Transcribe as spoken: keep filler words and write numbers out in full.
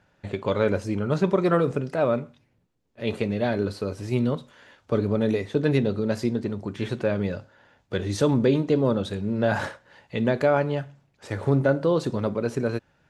que correr el asesino. No sé por qué no lo enfrentaban en general los asesinos, porque ponele, yo te entiendo que un asesino tiene un cuchillo te da miedo, pero si son veinte monos en una, en una cabaña, se juntan todos y cuando aparece el asesino